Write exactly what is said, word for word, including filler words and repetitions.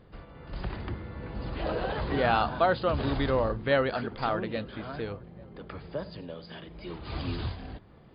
Yeah, Firestorm and Blue Beetle are very underpowered against these two. The professor knows how to deal with you.